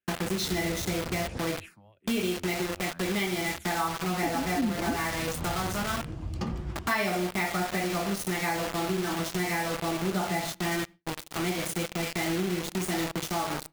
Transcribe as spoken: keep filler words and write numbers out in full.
az ismerőseiket, hogy írjuk meg őket, hogy menjenek fel a novella weboldalára és szavazzanak. Pályamunkákat pedig a busz megállóban, villamos megállóban Budapesten, a megyeszékhelyeken július tizenötödike és augusztus